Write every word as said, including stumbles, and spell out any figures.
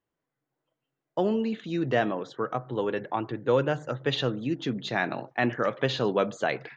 Only few demos were uploaded onto Doda's official YouTube channel and her official website.